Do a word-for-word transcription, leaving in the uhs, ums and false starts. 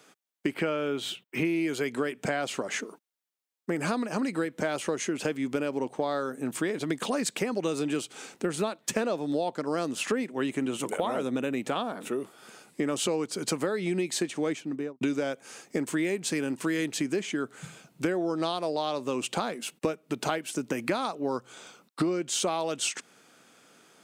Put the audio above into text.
because he is a great pass rusher. I mean, how many how many great pass rushers have you been able to acquire in free agents? I mean, Calais Campbell doesn't just – there's not ten of them walking around the street where you can just acquire yeah, them at any time. True. You know, so it's it's a very unique situation to be able to do that in free agency. And in free agency this year, there were not a lot of those types. But the types that they got were good, solid –